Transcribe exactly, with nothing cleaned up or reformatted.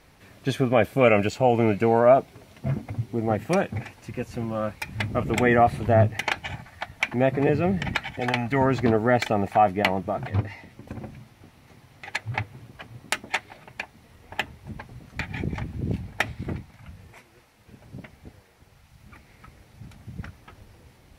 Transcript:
Just with my foot, I'm just holding the door up with my foot to get some uh, of the weight off of that mechanism, and then the door is going to rest on the five gallon bucket.